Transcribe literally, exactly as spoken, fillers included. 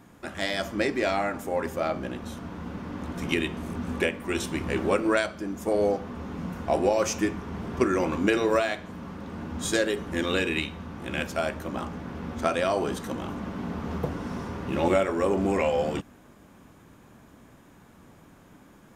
a half, maybe an hour and forty-five minutes to get it that crispy. It wasn't wrapped in foil. I washed it, put it on the middle rack, set it, and let it eat. And that's how it come out. That's how they always come out. You don't got to rub them at all.